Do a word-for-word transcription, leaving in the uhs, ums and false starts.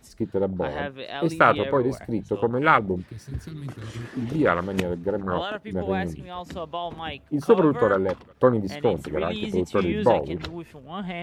scritta da Bono, è stato poi descritto come l'album che essenzialmente invia la maniera del Grammy Rock nel Regno Unito. Il suo produttore all'epoca, Tony Visconti, che era anche produttore di Bowie,